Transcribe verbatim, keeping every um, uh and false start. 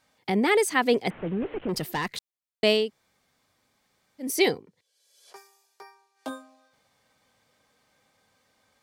And that is having a significant effect on what they consume.